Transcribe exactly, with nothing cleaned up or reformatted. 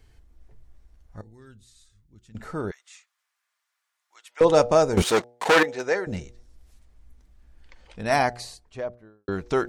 are words which encourage, which build up others according to their need. In Acts chapter thirteen,